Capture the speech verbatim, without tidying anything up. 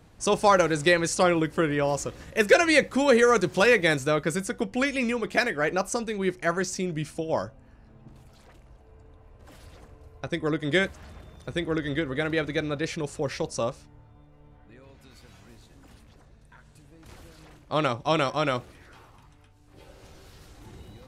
So far, though, this game is starting to look pretty awesome. It's gonna be a cool hero to play against, though, because it's a completely new mechanic, right? Not something we've ever seen before. I think we're looking good. I think we're looking good. We're gonna be able to get an additional four shots off. Oh no, oh no, oh no.